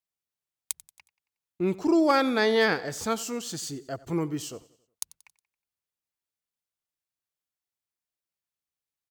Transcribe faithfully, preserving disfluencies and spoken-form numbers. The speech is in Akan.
Nkuruwa nnan a ɛsa so sisi ɛpono bi so.